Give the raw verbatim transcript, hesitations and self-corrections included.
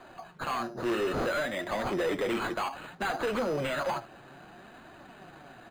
创自十二年同期的一个历史高。那最近五年哇，